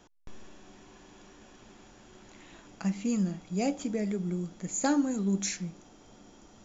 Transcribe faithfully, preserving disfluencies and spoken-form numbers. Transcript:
афина я тебя люблю ты самый лучший